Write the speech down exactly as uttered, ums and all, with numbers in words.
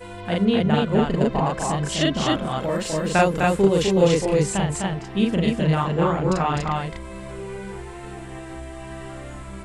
I need not open the box and should not, of course, without the foolish boy's consent, even if not were untied.